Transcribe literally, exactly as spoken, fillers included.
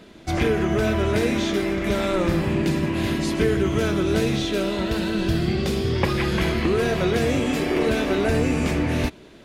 Spirit of revelation, come. Spirit of revelation. Revelate, revelate.